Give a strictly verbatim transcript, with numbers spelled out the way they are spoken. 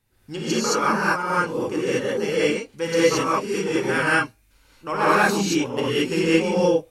Những dự báo lạc quan của kinh tế quốc tế về triển vọng kinh tế Việt Nam đó là duy trì ổn định kinh tế vĩ mô,